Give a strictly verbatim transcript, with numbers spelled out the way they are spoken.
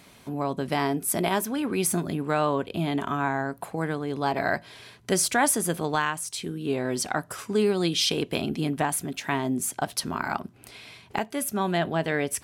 world events. And as we recently wrote in our quarterly letter, the stresses of the last two years are clearly shaping the investment trends of tomorrow. At this moment, whether it's